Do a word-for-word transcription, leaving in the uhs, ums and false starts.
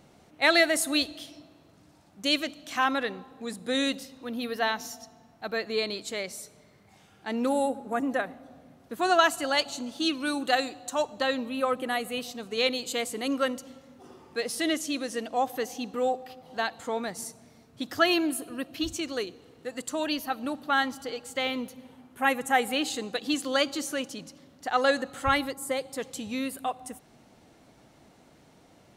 Earlier this week, David Cameron was booed when he was asked about the N H S, and no wonder. Before the last election, he ruled out top-down reorganisation of the N H S in England, but as soon as he was in office, he broke that promise. He claims repeatedly that the Tories have no plans to extend privatisation, but he's legislated to allow the private sector to use up to